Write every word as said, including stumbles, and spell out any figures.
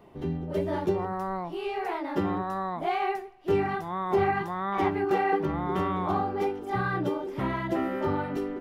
With a here and a there, here a, there a, everywhere a. Old MacDonald had a farm.